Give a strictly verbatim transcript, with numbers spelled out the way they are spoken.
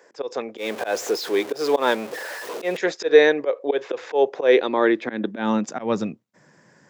until it's on Game Pass this week. This is one I'm interested in, but with the full plate I'm already trying to balance, I wasn't